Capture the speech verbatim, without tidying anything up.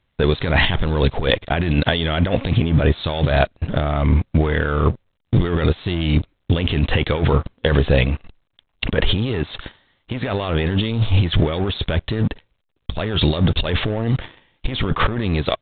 that was going to happen really quick. I didn't, I, you know, I don't think anybody saw that um, where we were going to see Lincoln take over everything. But he is, he's got a lot of energy. He's well respected. Players love to play for him. His recruiting is